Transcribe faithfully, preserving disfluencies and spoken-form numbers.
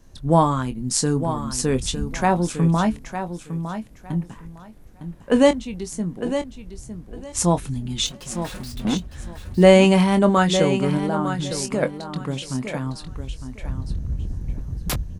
wide and sober and searching, travelled from my travelled from my and back. Then she dissembled, then she dissembled, softening as she softened, laying a hand on my shoulder and allowing her skirt to brush my trousers.